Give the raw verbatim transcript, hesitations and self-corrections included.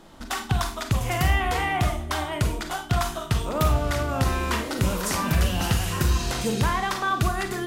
You light up my world.